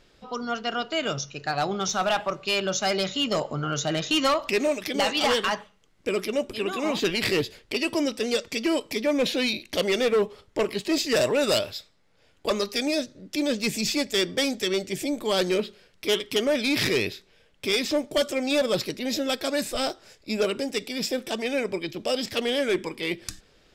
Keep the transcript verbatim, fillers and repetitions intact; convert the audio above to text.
por unos derroteros, que cada uno sabrá por qué los ha elegido o no los ha elegido. Que no, que no, la vida a ver, a... pero que no, que, que, no. que no los eliges. Que yo cuando tenía, que yo, que yo no soy camionero porque estoy en silla de ruedas. Cuando tenías, tienes diecisiete, veinte, veinticinco años, que, que no eliges. Que son cuatro mierdas que tienes en la cabeza y de repente quieres ser camionero porque tu padre es camionero y porque